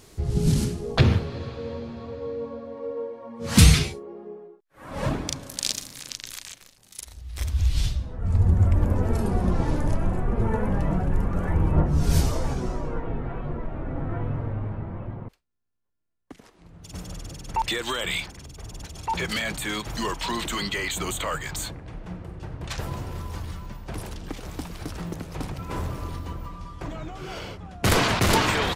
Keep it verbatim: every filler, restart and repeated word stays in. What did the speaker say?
Get ready. Hitman two, you are approved to engage those targets.